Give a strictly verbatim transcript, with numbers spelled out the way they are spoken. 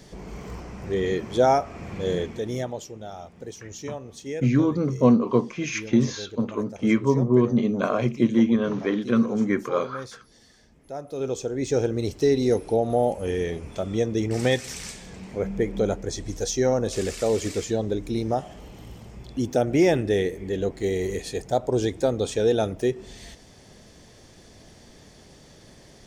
Juden von Rokiškis und Umgebung wurden in nahegelegenen Wäldern umgebracht. Tanto de los servicios del ministerio como eh, también de Inumet respecto a las precipitaciones, el estado de situación del clima y también de, de lo que se está proyectando hacia adelante.